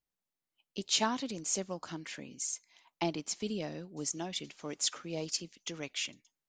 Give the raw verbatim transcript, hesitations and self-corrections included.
It charted in several countries, and its video was noted for its creative direction.